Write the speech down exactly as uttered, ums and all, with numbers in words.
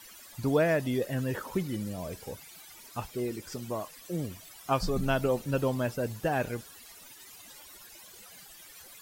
då är det ju energin i A I K. Att det är liksom bara oh. Alltså när de, när de är så här där